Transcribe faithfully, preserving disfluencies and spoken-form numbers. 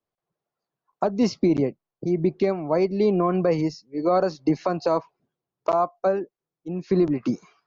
At this period, he became widely known by his vigorous defense of papal infallibility.